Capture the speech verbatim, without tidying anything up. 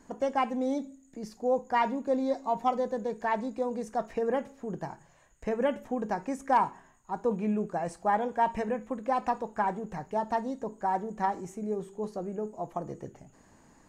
प्रत्येक आदमी इसको काजू के लिए ऑफर देते थे, काजू क्योंकि इसका फेवरेट फूड था। फेवरेट फूड था किसका? आ तो गिल्लू का। स्क्वायरल का फेवरेट फूड क्या था? तो काजू था। क्या था जी? तो काजू था, इसीलिए उसको सभी लोग ऑफर देते थे।